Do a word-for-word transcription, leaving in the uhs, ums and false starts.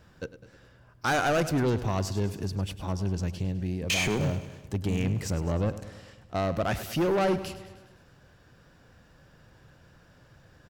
I, I like to be really positive, as much positive as I can be about sure. the, the game, because I love it. Uh, but I feel like